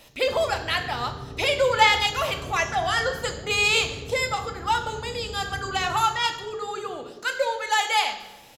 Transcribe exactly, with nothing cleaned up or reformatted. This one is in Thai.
พี่พูดแบบนั้นเหรอพี่ดูแลไงก็เห็นขวัญแบบว่ารู้สึกดีแค่บอกคนอื่นว่ามึงไม่มีเงินมาดูแลพ่อแม่กูดูอยู่ก็ดูไปเลยเด็